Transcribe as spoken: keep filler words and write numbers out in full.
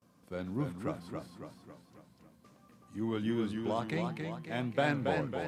Then roof trusses. You will use blocking and band board.